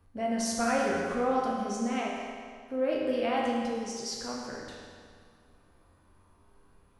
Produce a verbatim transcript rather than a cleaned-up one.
Then a spider crawled on his neck, greatly adding to his discomfort.